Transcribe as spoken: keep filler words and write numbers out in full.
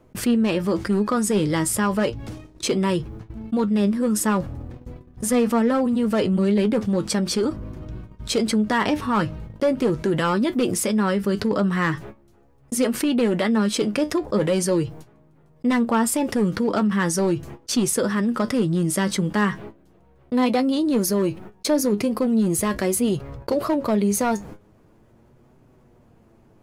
Phi mẹ vợ cứu con rể là sao vậy? Chuyện này, một nén hương sau. Dày vò lâu như vậy mới lấy được một trăm chữ. Chuyện chúng ta ép hỏi, tên tiểu tử đó nhất định sẽ nói với Thu Âm Hà. Diệm Phi đều đã nói chuyện kết thúc ở đây rồi. Nàng quá xem thường Thu Âm Hà rồi, chỉ sợ hắn có thể nhìn ra chúng ta. Ngài đã nghĩ nhiều rồi, cho dù thiên cung nhìn ra cái gì, cũng không có lý do